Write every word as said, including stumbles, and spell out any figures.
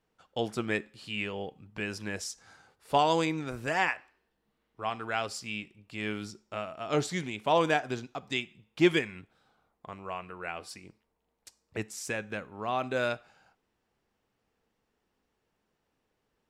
Ultimate heel business. Following that, Ronda Rousey gives, uh, or excuse me, following that, there's an update given on Ronda Rousey. It's said that Ronda